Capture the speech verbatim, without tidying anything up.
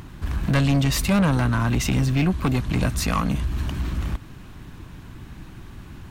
dall'ingestione all'analisi e sviluppo di applicazioni.